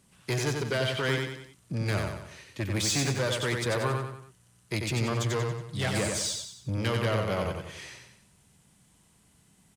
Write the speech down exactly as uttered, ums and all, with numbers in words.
Is it the best rate? No. Did we see the best rates ever eighteen months ago? Yes. Yes. No doubt about it.